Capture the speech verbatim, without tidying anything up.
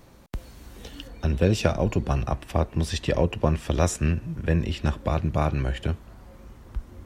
An welcher Autobahnabfahrt muss ich die Autobahn verlassen, wenn ich nach Baden-Baden möchte?